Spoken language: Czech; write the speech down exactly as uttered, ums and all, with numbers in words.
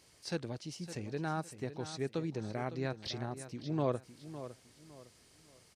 roce dva tisíce jedenáct jako Světový den rádia třináctého února.